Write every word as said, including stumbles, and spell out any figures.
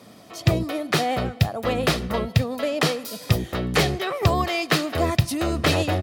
Take me there right away. Won't you, baby? Tenderoni, you've got to be.